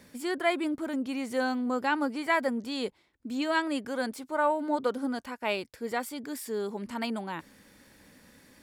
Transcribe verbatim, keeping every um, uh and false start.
बियो ड्राइभिं फोरोंगिरिजों मोगा मोगि जादों दि बियो आंनि गोरोन्थिफोराव मदद होनो थाखाय थोजासे गोसो हमथानाय नङा।